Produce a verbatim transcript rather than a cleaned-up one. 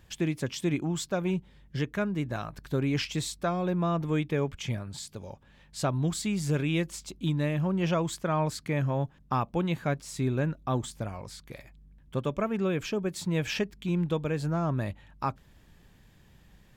štyridsaťštyri ústavy, že kandidát, ktorý ešte stále má dvojité občianstvo, sa musí zriecť iného než austrálskeho a ponechať si len austrálske. Toto pravidlo je všeobecne všetkým dobre známe a